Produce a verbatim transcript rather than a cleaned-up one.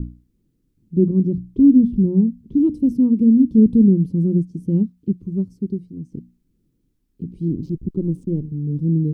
de grandir tout doucement, toujours de façon organique et autonome, sans investisseur, et de pouvoir s'autofinancer. Et puis, j'ai pu commencer à me rémunérer